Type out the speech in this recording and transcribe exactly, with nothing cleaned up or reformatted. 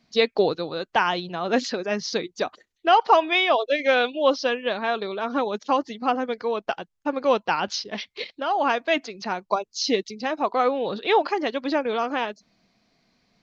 接裹着我的大衣，然后在车站睡觉。然后旁边有那个陌生人还有流浪汉，我超级怕他们跟我打他们跟我打起来，然后我还被警察关切，警察还跑过来问我说，因为我看起来就不像流浪汉啊，